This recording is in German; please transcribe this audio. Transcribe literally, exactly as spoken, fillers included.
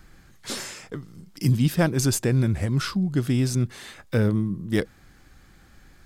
Inwiefern ist es denn ein Hemmschuh gewesen? Ähm, wir